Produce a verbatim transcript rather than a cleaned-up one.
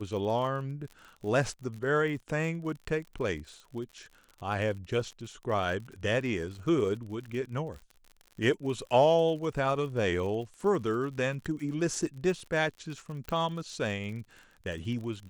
was alarmed lest the very thing would take place which I have just described, that is, Hood would get north. It was all without avail further than to elicit dispatches from Thomas saying that he was